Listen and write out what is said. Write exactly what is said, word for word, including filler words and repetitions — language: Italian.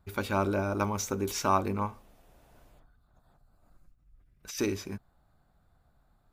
faceva la, la mostra del sale, no? Sì, sì.